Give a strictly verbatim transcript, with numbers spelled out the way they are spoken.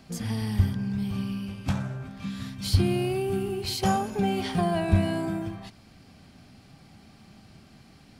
She showed me her room.